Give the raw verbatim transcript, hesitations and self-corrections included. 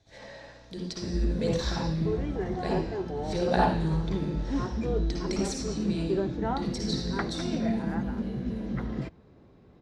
de te mettre à nu, ouais, verbalement, de, de t'exprimer, de dire ce que tu es.